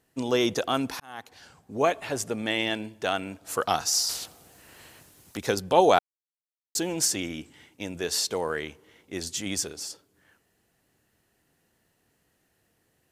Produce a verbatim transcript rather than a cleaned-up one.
laid to unpack what has the man done for us. Because Boaz, we'll soon see in this story, is Jesus.